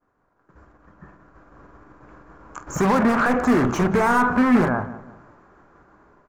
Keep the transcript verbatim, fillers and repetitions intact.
Сегодня хоккей, чемпионат мира.